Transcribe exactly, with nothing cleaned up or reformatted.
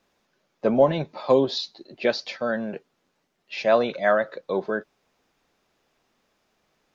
The Morning Post just turned Shelly Eric over